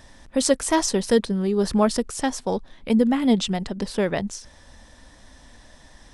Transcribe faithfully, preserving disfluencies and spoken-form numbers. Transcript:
Her successor certainly was more successful in the management of the servants.